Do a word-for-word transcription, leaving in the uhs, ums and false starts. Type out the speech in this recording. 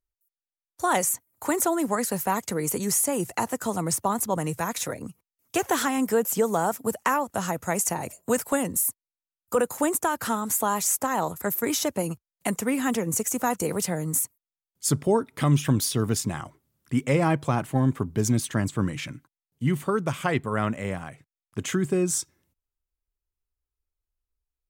Plus, Quince only works with factories that use safe, ethical, and responsible manufacturing. Get the high-end goods you'll love without the high price tag with Quince. Go to quince.com slash style for free shipping and three sixty-five day returns. Support comes from ServiceNow, the A I platform for business transformation. You've heard the hype around A I. The truth is,